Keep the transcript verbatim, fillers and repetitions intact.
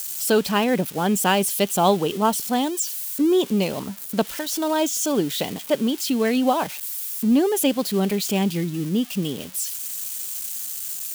So tired of one-size-fits-all weight loss plans? Meet Noom, the personalized solution that meets you where you are. Noom is able to understand your unique needs.